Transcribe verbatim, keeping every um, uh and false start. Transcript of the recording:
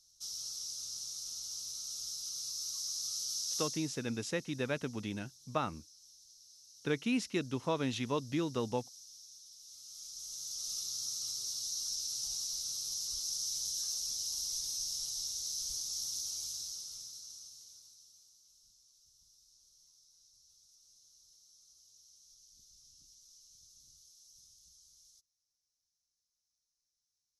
деветстотин седемдесет и девета година, Бан. Тракийският духовен живот бил дълбоко